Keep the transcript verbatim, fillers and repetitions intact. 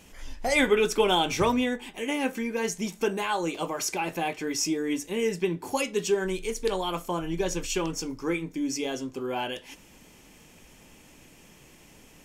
Hey everybody, what's going on? Jerome here, and today I have for you guys the finale of our Sky Factory series, and it has been quite the journey. It's been a lot of fun, and you guys have shown some great enthusiasm throughout it.